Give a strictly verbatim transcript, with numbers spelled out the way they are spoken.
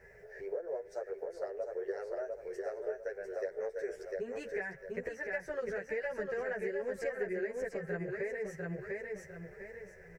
Y bueno, vamos a reforzarla, apoyarla, estamos ahorita en el diagnóstico. Indica que tras el caso Luz Raquel aumentaron las denuncias de violencia contra mujeres, contra mujeres, contra mujeres.